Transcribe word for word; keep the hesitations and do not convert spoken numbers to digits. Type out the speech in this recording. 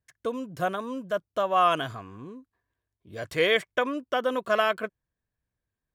यथेष्टं धनं दत्तवानहं, यथेष्टं तदनु कलाकृत्।